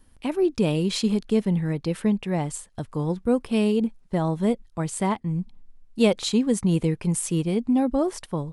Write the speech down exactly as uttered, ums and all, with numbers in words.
Every day she had given her a different dress of gold brocade, velvet, or satin, yet she was neither conceited nor boastful.